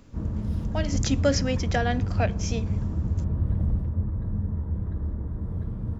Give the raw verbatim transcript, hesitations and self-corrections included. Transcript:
What is the cheapest way to Jalan Keris?